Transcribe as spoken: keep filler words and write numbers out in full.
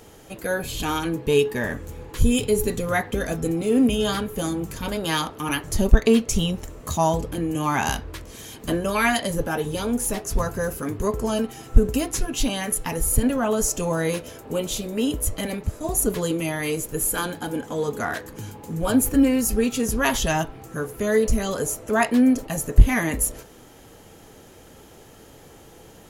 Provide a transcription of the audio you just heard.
Filmmaker Sean Baker. He is the director of the new Neon film coming out on October eighteenth called Anora. Anora is about a young sex worker from Brooklyn who gets her chance at a Cinderella story when she meets and impulsively marries the son of an oligarch. Once the news reaches Russia, her fairy tale is threatened as the parents